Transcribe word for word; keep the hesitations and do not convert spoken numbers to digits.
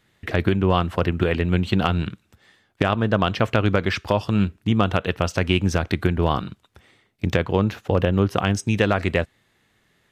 İlkay Gündoğan vor dem Duell in München an. Wir haben in der Mannschaft darüber gesprochen, niemand hat etwas dagegen, sagte Gündoğan. Hintergrund vor der null zu eins Niederlage der